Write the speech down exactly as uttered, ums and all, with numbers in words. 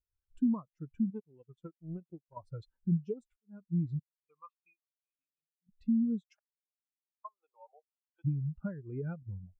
too much or too little of a certain mental process, and just for that reason, there must be a continuous transfer from the normal to the entirely abnormal.